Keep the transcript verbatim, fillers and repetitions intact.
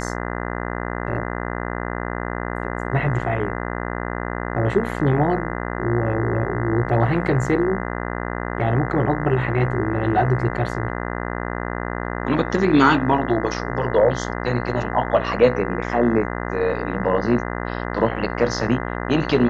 الناحيه الدفاعيه. فبشوف نيمار و... و... وتوهان كانسيلو يعني ممكن من اكبر الحاجات اللي اللي ادت للكارثه دي. انا بتفق معاك برضه، وبشوف برضه عنصر تاني كده من اقوى الحاجات اللي خلت آه، البرازيل تروح للكارثه دي. يمكن